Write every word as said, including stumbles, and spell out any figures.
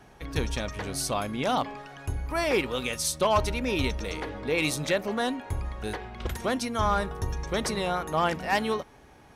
Active champion, just sign me up. Great, we'll get started immediately. Ladies and gentlemen, the twenty-ninth, twenty-ninth annual